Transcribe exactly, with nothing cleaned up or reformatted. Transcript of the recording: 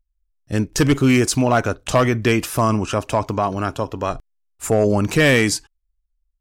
And typically it's more like a target date fund, which I've talked about when I talked about four oh one k's.